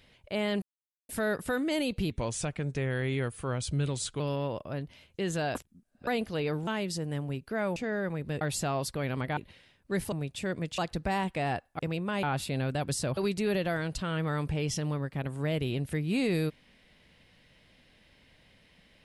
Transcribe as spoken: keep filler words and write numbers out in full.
And for for many people, secondary, or for us, middle school, and is a frankly arrives, and then we grow mature, and we ourselves going, oh my God, reflect, we mature, reflect back at, I mean, my gosh, you know, that was so. But we do it at our own time, our own pace, and when we're kind of ready. And for you,